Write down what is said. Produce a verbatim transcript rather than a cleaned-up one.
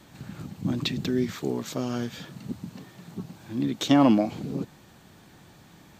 One, two, three, four, five. I need to count them all.